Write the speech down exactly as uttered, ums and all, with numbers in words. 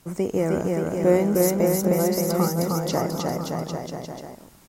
of the era, Burns spent most time in jail.